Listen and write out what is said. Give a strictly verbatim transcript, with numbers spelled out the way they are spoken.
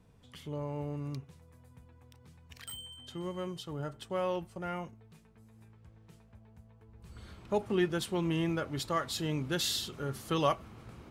Clone two of them, so we have twelve for now. Hopefully this will mean that we start seeing this uh, fill up